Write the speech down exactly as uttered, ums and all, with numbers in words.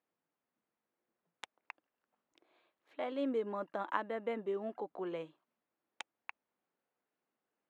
Flelimbe moto abebe beun kokole.